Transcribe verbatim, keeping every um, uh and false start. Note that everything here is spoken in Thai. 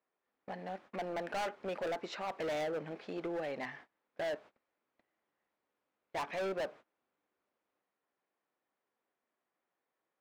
มันมันมันก็มีคนรับผิดชอบไปแล้วรวมทั้งพี่ด้วยนะก็อยากให้แบบ